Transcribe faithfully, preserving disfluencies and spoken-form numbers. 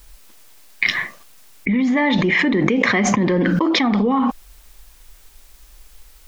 L'usage des feux de détresse ne donne aucun droit.